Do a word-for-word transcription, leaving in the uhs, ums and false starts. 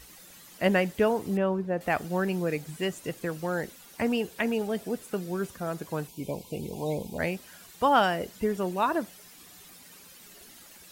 And I don't know that that warning would exist if there weren't. I mean, I mean, like, what's the worst consequence if you don't clean your room, right? But there's a lot of